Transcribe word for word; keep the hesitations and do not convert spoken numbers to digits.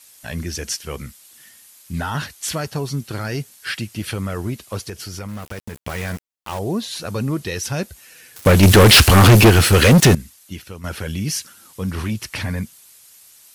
eingesetzt würden. Nach zweitausenddrei stieg die Firma Reed aus der Zusammenarbeit mit Bayern aus, aber nur deshalb, weil die deutschsprachige Referentin die Firma verließ und Reed keinen